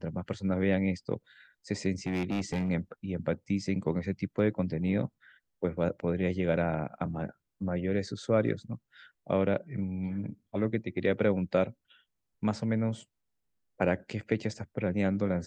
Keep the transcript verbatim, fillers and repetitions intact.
mientras más personas vean esto, se sensibilicen em- y empaticen con ese tipo de contenido, pues va- podría llegar a, a ma- mayores usuarios, ¿no? Ahora, em, algo que te quería preguntar, más o menos, ¿para qué fecha estás planeando lanzar